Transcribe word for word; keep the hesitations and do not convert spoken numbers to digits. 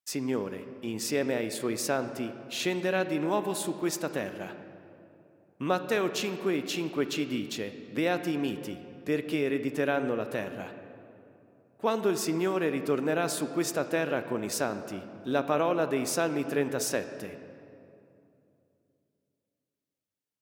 Signore, insieme ai suoi santi, scenderà di nuovo su questa terra. Matteo cinque e cinque ci dice: beati i miti, perché erediteranno la terra. Quando il Signore ritornerà su questa terra con i santi, la parola dei Salmi trentasette,